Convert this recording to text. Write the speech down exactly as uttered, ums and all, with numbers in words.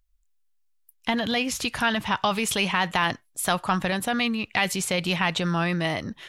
And at least you kind of ha- obviously had that self-confidence. I mean, you, as you said, you had your moment,